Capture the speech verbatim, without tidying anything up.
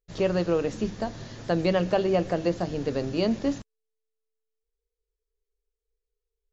izquierda y progresista, también alcaldes y alcaldesas independientes.